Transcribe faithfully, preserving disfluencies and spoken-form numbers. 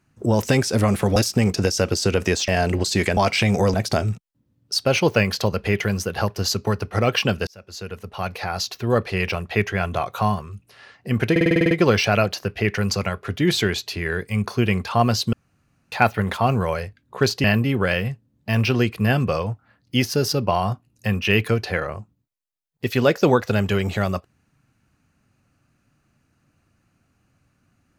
Well, thanks everyone for listening to this episode of this, and we'll see you again watching or next time. Special thanks to all the patrons that helped us support the production of this episode of the podcast through our page on patreon dot com. In particular, shout out to the patrons on our producers tier, including Thomas Miller, Catherine Conroy, Christy Andy Ray, Angelique Nambo, Issa Sabah, and Jake Otero. If you like the work that I'm doing here on the